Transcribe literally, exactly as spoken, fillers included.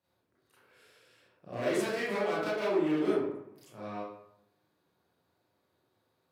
아, 이 사진이 더욱 안타까운 이유는 아,